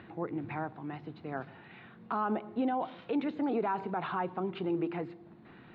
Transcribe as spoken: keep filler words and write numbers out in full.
important and powerful message there. Um, you know, interesting that you'd asked about high functioning, because